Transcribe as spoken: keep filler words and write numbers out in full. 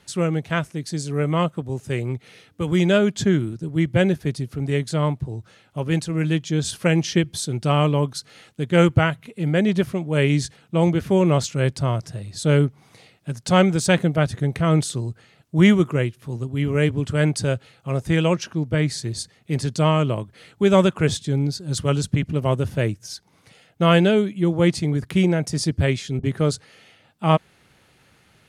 Roman Catholics is a remarkable thing, but we know too that we benefited from the example of interreligious friendships and dialogues that go back in many different ways long before Nostra Aetate. So at the time of the Second Vatican Council, we were grateful that we were able to enter on a theological basis into dialogue with other Christians as well as people of other faiths. Now, I know you're waiting with keen anticipation because our